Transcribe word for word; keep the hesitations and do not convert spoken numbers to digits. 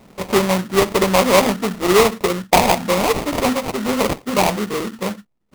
Porque no dia que ele morreu, a gente viu que ele estava bem assim, quando conseguiu respirar direito.